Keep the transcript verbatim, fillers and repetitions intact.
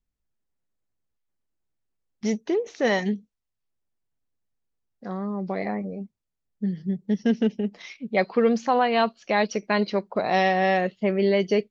Ciddi misin? Aa, bayağı iyi. Ya kurumsal hayat gerçekten çok eee, sevilecek